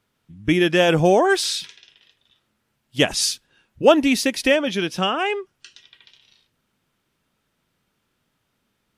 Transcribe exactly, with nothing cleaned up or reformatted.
Beat a dead horse? Yes. one d six damage at a time?